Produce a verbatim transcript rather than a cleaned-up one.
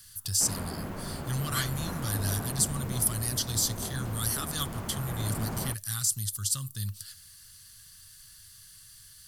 to say no. And what I mean by that, I just want to be financially secure where I have the opportunity if my kid asks me for something